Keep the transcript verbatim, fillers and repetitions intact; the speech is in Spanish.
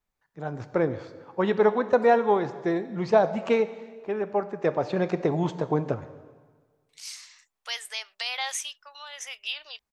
Grandes premios. Oye, pero cuéntame algo, este, Luisa, ¿a ti qué, qué deporte te apasiona, qué te gusta? Cuéntame. Pues de ver así como de seguir, mi